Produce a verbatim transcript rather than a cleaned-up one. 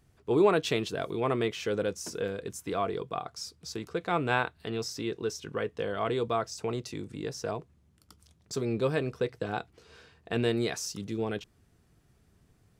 But we want to change that. We want to make sure that it's uh, it's the audio box. So you click on that and you'll see it listed right there, audio box twenty-two V S L. So we can go ahead and click that. And then yes, you do want to